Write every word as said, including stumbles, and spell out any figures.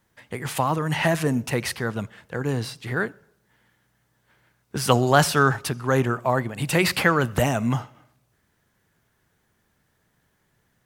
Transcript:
Yet your Father in heaven takes care of them. There it is. Did you hear it? This is a lesser to greater argument. He takes care of them.